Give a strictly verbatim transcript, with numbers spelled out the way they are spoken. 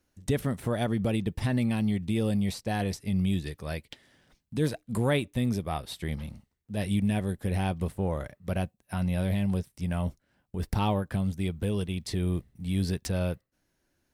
different for everybody depending on your deal and your status in music. Like, there's great things about streaming that you never could have before. But at, on the other hand, with, you know, with power comes the ability to use it to